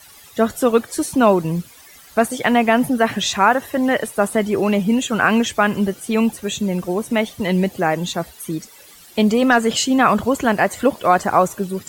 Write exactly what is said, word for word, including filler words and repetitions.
Doch zurück zu Snowden. Was ich an der ganzen Sache schade finde, ist, dass er die ohnehin schon angespannten Beziehungen zwischen den Großmächten in Mitleidenschaft zieht. Indem er sich China und Russland als Fluchtorte ausgesucht